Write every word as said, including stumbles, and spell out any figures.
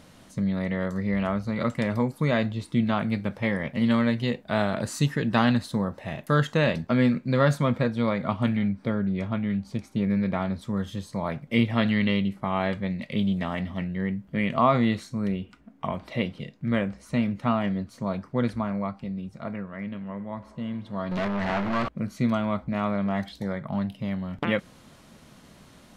Simulator over here, and I was like, okay, hopefully I just do not get the parrot. And you know what I get? Uh, a secret dinosaur pet. First egg. I mean, the rest of my pets are like one hundred thirty, one hundred sixty, and then the dinosaur is just like eight hundred eighty-five and eighty-nine hundred. I mean, obviously, I'll take it. But at the same time, it's like, what is my luck in these other random Roblox games where I never have luck? Let's see my luck now that I'm actually like on camera. Yep.